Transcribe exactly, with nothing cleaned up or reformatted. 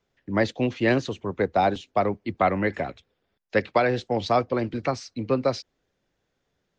e mais confiança aos proprietários para o, e para o mercado. Tecpar é responsável pela implantação